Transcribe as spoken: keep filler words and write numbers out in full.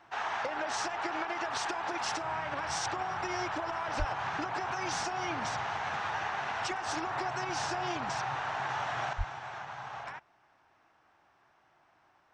In the second minute of stoppage time has scored the equaliser. Look at these scenes. Just look at these scenes.